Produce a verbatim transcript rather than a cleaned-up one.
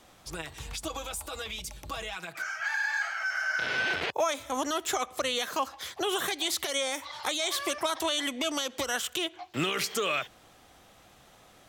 чтобы восстановить порядок. Ой, внучок приехал. Ну, заходи скорее. А я испекла твои любимые пирожки. Ну что,